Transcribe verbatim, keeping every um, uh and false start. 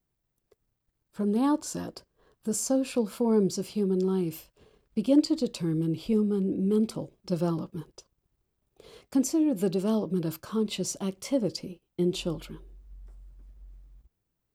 From the outset, the social forms of human life begin to determine human mental development. Consider the development of conscious activity in children.